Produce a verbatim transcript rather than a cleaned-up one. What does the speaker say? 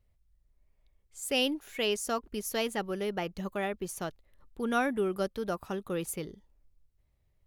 Saint ফ্ৰেইছক পিছুৱাই যাবলৈ বাধ্য কৰাৰ পিছত পুনৰ দুৰ্গটো দখল কৰিছিল।